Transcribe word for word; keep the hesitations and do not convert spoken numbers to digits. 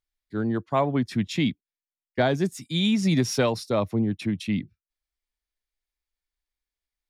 and you're probably too cheap. Guys, it's easy to sell stuff when you're too cheap.